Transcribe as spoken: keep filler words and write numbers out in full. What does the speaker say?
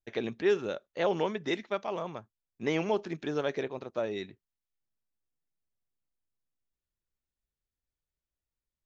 daquela empresa, é o nome dele que vai pra lama. Nenhuma outra empresa vai querer contratar ele.